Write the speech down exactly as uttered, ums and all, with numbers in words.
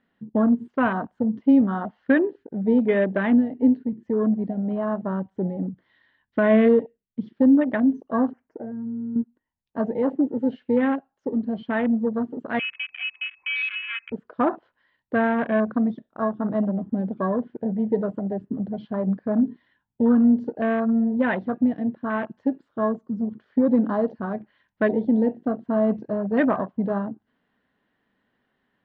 Und zwar zum Thema fünf Wege, deine Intuition wieder mehr wahrzunehmen. Weil ich finde ganz oft, ähm, also erstens ist es schwer zu unterscheiden, so was ist eigentlich das Kopf. Da äh, komme ich auch am Ende nochmal drauf, äh, wie wir das am besten unterscheiden können. Und ähm, ja, ich habe mir ein paar Tipps rausgesucht für den Alltag, weil ich in letzter Zeit äh, selber auch wieder